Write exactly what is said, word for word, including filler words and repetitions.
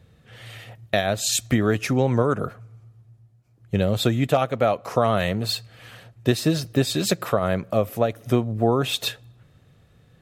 as spiritual murder. You know, so you talk about crimes. This is this is a crime of like the worst